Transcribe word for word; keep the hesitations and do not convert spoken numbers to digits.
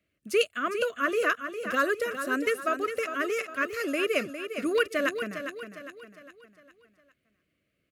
ᱡᱮ ᱟᱢ ᱫᱚ ᱟᱞᱮᱭᱟᱜ ᱜᱟᱞᱚᱪᱟᱱ ᱥᱟᱸᱫᱮᱥ ᱵᱟᱵᱚᱫ ᱛᱮ ᱟᱞᱮᱭᱟᱜ ᱠᱟᱛᱷᱟ ᱞᱟᱹᱭ ᱨᱮᱢ ᱨᱩᱣᱟᱹᱲ ᱪᱟᱞᱟᱜ ᱠᱟᱱᱟ ᱾